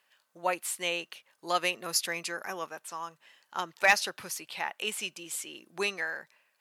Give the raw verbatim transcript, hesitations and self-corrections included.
Whitesnake, Love Ain't No Stranger. I love that song. Um, Faster Pussycat, A C D C, Winger,